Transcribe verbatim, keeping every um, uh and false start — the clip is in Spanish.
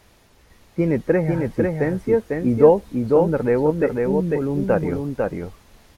Tiene tres asistencias y dos y dos de rebote voluntario.